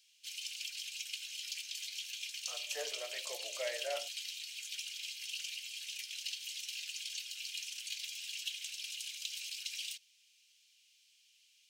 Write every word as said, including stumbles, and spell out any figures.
Antzezlaneko bukaera